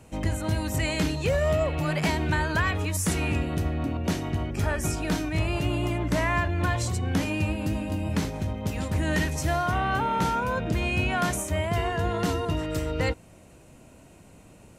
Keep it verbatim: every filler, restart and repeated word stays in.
Cause losing you would end my life, you see. Cause you mean that much to me. You could have told me yourself that